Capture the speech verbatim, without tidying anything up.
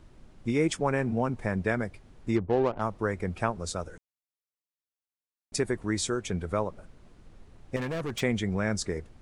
The H one N one pandemic, the Ebola outbreak, and countless others. Scientific research and development. In an ever-changing landscape,